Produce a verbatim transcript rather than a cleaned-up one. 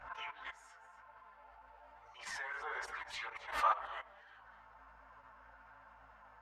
Libres. Mi ser de descripción inefable.